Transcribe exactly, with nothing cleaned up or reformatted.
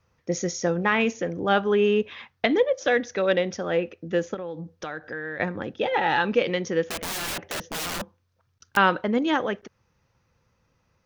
this is so nice and lovely. And then it starts going into like this little darker. I'm like, yeah, I'm getting into this. Like, I like this now. Um, and then, yeah, like